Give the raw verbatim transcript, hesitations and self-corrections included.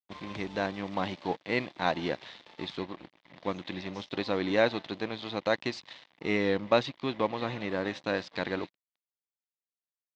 inflige daño mágico en área. Esto cuando utilicemos tres habilidades o tres de nuestros ataques eh, básicos, vamos a generar esta descarga